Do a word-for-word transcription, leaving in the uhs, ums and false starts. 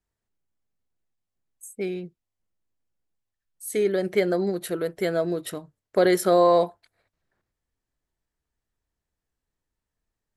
Sí, sí, lo entiendo mucho, lo entiendo mucho. Por eso,